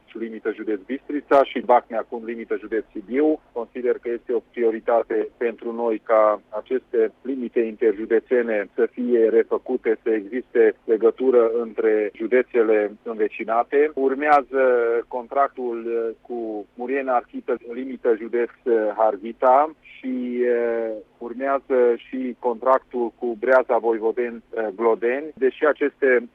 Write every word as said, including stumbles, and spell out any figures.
limită județ Bistrița și Bacne acum limită județ Sibiu. Consider că este o prioritate pentru noi ca aceste limite interjudețene să fie refăcute, să existe legătură între județele învecinate. Urmează contractul cu Muriena Archită, limită județ Harghita, și urmează și contractul cu Breaza Voivodeni Glodeni. Deși aceste